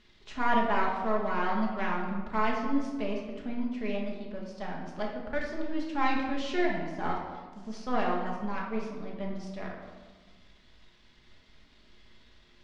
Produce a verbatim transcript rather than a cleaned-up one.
trod about for a while on the ground comprising the space between the tree and the heap of stones, like a person who is trying to assure himself that the soil has not recently been disturbed.